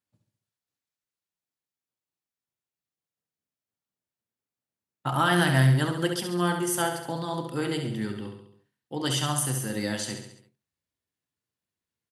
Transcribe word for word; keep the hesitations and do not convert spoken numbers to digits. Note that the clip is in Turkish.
A- Aynen, yani yanımda kim vardıysa artık onu alıp öyle gidiyordu. O da şans eseri gerçek.